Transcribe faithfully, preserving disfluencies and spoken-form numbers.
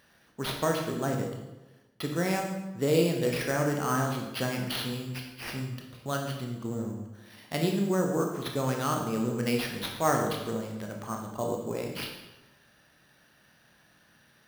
were sparsely lighted. To Graham, they and their shrouded aisles of giant machines seemed plunged in gloom, and even where work was going on, the illumination was far less brilliant than upon the public ways.